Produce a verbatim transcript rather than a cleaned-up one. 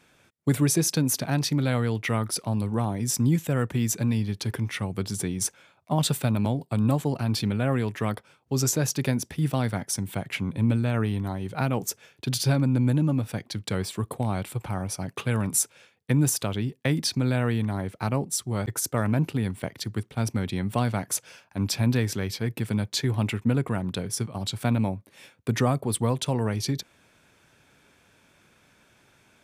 With resistance to anti-malarial drugs on the rise, new therapies are needed to control the disease. Artefenomol, a novel anti-malarial drug, was assessed against P. vivax infection in malaria-naive adults to determine the minimum effective dose required for parasite clearance. In the study, eight malaria-naive adults were experimentally infected with Plasmodium vivax and ten days later given a two hundred milligram dose of artefenomol. The drug was well tolerated.